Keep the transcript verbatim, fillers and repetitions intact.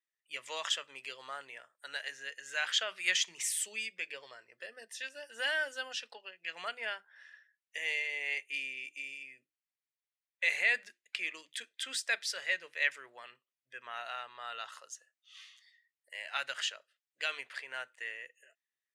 יבוא עכשיו מגרמניה, זה, זה עכשיו יש ניסוי בגרמניה, באמת, שזה, זה, זה מה שקורה, גרמניה אה, היא, היא ahead, כאילו, two, two steps ahead of everyone במהלך הזה, אה, עד עכשיו, גם מבחינת, אה,